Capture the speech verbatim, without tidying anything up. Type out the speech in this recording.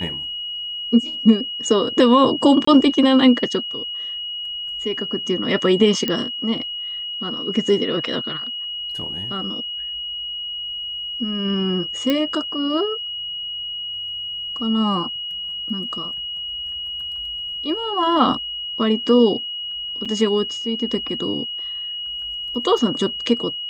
ね、もそう。でも根本的ななんかちょっと性格っていうのはやっぱ遺伝子がね、あの、受け継いでるわけだから。う。そうね。あの、うーん、性格かな。なんか、今は割と私が落ち着いてたけど、お父さんちょっと結構